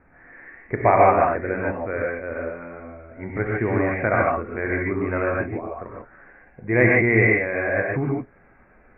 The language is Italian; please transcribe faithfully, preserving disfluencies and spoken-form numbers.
che parla anche delle nostre eh, impressioni e speranze per il duemilaventiquattro. Direi che eh, è tutto.